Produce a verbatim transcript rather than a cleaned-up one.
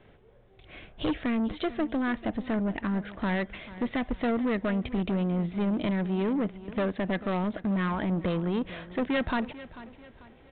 Hey friends, just like the last episode with Alex Clark, this episode we're going to be doing a Zoom interview with those other girls, Mal and Bailey. So if you're a podcast